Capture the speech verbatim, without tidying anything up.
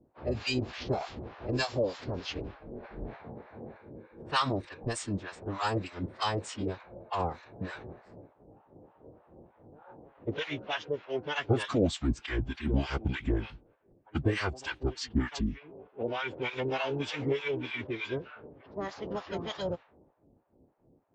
of being shot in the whole country. Some of the passengers arriving on flights here are known. Of course we're scared that it will happen again, but they have stepped up security.